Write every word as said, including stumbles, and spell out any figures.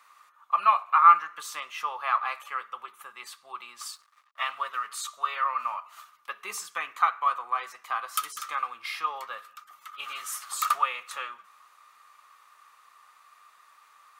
I'm not one hundred percent sure how accurate the width of this wood is and whether it's square or not. But this has been cut by the laser cutter, so this is going to ensure that it is square too.